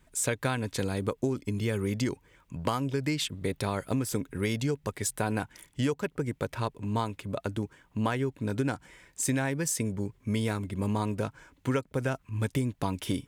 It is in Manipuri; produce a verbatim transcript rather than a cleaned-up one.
ꯁꯔꯀꯥꯔꯅ ꯆꯂꯥꯏꯕ all India radio, Bangladesh Betar ꯑꯃꯁꯨꯡ ꯔꯦꯗꯤꯑꯣ ꯄꯥꯀꯤꯁꯇꯥꯟꯅ ꯌꯣꯛꯈꯠꯄꯒꯤ ꯄꯊꯥꯞ ꯃꯥꯡꯈꯤꯕ ꯑꯗꯨ ꯃꯥꯌꯣꯛꯅꯗꯨꯅ ꯁꯤꯟꯅꯥꯏꯕꯁꯤꯡꯕꯨ ꯃꯤꯌꯥꯝꯒꯤ ꯃꯃꯥꯡꯗ ꯄꯨꯔꯛꯄꯗ ꯃꯇꯦꯡ ꯄꯥꯡꯈꯤ꯫